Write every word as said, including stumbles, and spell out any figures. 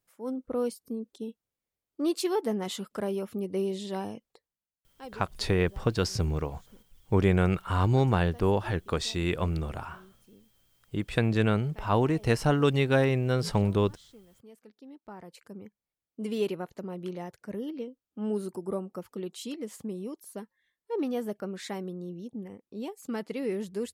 Фон простенький. Ничего до наших краев не доезжает. 각체에 퍼졌으므로 우리는 아무 말도 할 것이 없노라. 이 편지는 바울이 데살로니가에 있는 성도들 Двери в автомобиле открыли, музыку громко включили, смеются, а меня за камышами не видно. Я смотрю и жду,